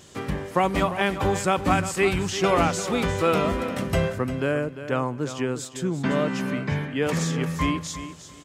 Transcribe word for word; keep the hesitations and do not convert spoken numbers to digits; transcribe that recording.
From your ankles up, I'd say you sure are sweet, but from there down, there's just too much feet. Yes, your feet.